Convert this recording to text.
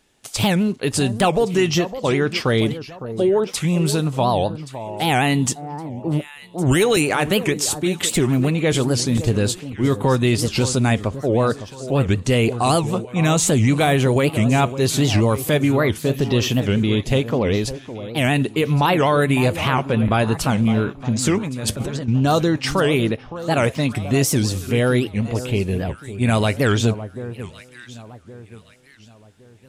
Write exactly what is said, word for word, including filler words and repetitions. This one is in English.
ten, it's a double-digit player trade, four teams involved, and really, I think it speaks to, I mean, when you guys are listening to this, we record these, it's just the night before, or the day of, you know, so you guys are waking up, this is your February fifth edition of N B A Takeaways, and it might already have happened by the time you're consuming this, but there's another trade that I think this is very implicated of, you know, like there's a...